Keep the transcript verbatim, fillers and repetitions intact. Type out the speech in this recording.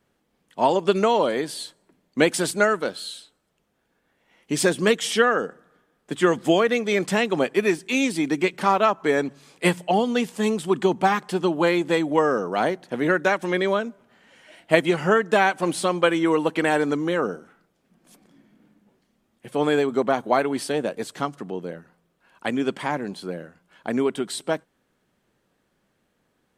All of the noise makes us nervous. He says, make sure that you're avoiding the entanglement. It is easy to get caught up in, if only things would go back to the way they were, right? Have you heard that from anyone? Have you heard that from somebody you were looking at in the mirror? If only they would go back. Why do we say that? It's comfortable there. I knew the patterns there. I knew what to expect.